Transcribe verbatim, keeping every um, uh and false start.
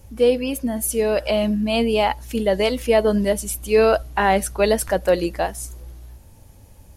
Davis nació en Media, Filadelfia, donde asistió a escuelas católicas.